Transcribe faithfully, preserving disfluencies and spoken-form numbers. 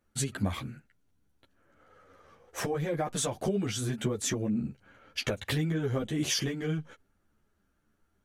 Musik machen. Vorher gab es auch komische Situationen. Statt Klingel hörte ich Schlingel